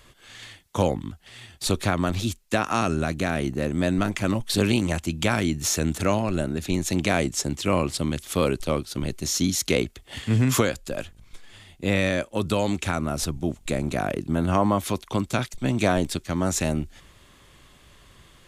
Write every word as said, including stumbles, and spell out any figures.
kom så kan man hitta alla guider, men man kan också ringa till guidecentralen. Det finns en guidecentral som ett företag som heter Seascape mm-hmm. sköter. Eh, och de kan alltså boka en guide. Men har man fått kontakt med en guide så kan man sen